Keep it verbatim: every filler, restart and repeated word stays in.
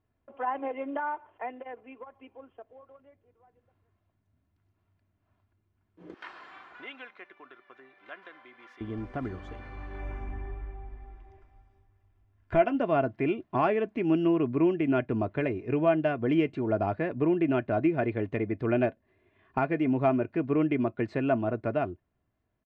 prime agenda, and uh, we got people support on it. It was in the நீங்கள் கேட்டுக்கொண்டிருப்பது London பிபிசியின் தமிழோசை. கடந்த வாரத்தில் ஆயிரத்தி முன்னூறு புரூண்டி நாட்டு மக்களை ருவாண்டா வெளியேற்றியுள்ளதாக புரூண்டி நாட்டு அதிகாரிகள் தெரிவித்துள்ளனர். அகதி முகாமிற்கு புரூண்டி மக்கள் செல்ல மறுத்ததால்